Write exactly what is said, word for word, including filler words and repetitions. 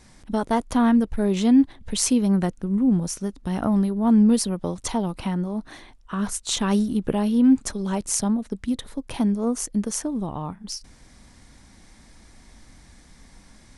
About that time the Persian, perceiving that the room was lit by only one miserable tallow candle, asked Shahi Ibrahim to light some of the beautiful candles in the silver arms.